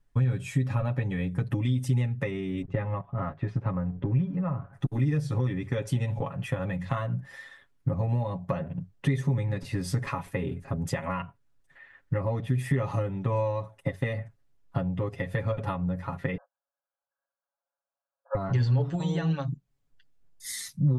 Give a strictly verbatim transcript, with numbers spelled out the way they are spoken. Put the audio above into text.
我有去他那边有一个独立纪念碑，这样咯啊，就是他们独立啦，独立的时候有一个纪念馆，去那边看。然后墨尔本最出名的其实是咖啡，他们讲啦，然后就去了很多 cafe，很多 cafe 喝他们的咖啡。有什么不一样吗？